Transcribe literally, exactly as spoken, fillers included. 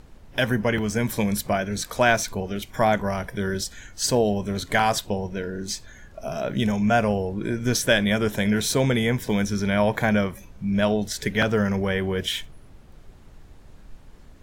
everybody was influenced by. There's classical, there's prog rock, there's soul, there's gospel, there's uh, you know, metal, this, that, and the other thing. There's so many influences, and it all kind of melds together in a way which